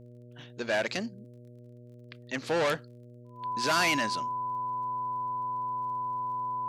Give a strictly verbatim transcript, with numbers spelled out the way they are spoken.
the Vatican. And four, Zionism.